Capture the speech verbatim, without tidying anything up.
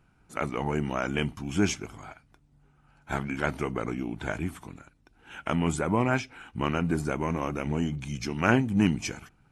از آقای معلم پوزش بخواهد، حقیقت را برای او تعریف کند، اما زبانش مانند زبان آدم‌های گیج و منگ نمی‌چرخد.